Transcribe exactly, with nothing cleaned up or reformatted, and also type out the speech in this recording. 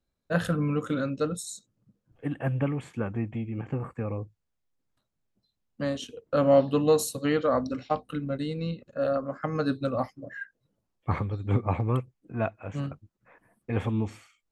آخر ملوك الأندلس. الأندلس؟ لا، دي دي, دي محتاجة اختيارات. ماشي، أبو عبد الله الصغير، عبد الحق المريني، آه، محمد بن الأحمر. محمد بن الأحمر؟ لا، مم. استنى. اللي في النص.